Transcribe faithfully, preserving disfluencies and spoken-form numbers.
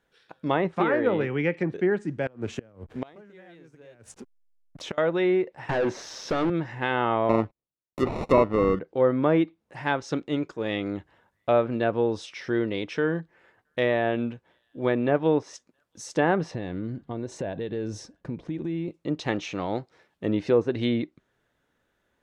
My theory... Finally, we get conspiracy Ben on the show. My theory is that Charlie has somehow discovered or might have some inkling of Neville's true nature, and when Neville st- stabs him on the set, it is completely intentional, and he feels that he